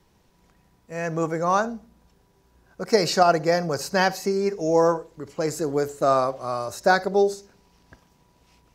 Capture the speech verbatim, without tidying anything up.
And moving on. Okay, shot again with Snapseed or replace it with uh, uh, Stackables.